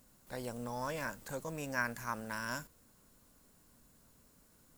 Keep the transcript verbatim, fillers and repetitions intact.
แต่อย่างน้อยอ่ะเธอก็มีงานทำนะ